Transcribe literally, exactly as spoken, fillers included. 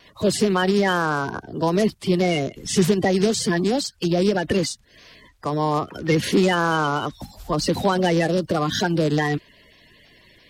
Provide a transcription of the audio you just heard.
José María Gómez tiene sesenta y dos años y ya lleva tres. Como decía José Juan Gallardo, trabajando en la